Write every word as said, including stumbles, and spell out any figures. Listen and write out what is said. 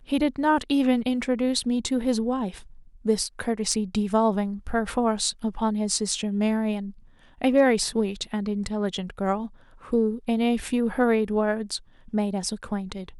He did not even introduce me to his wife, this courtesy devolving perforce upon his sister Marian, a very sweet and intelligent girl, who, in a few hurried words, made us acquainted.